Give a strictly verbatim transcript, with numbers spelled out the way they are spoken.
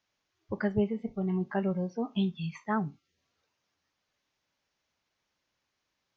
Pocas veces se pone muy caluroso en Jamestown.